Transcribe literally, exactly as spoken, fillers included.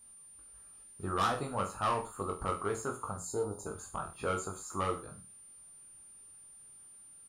The riding was held for the Progressive Conservatives by Joseph Slogan.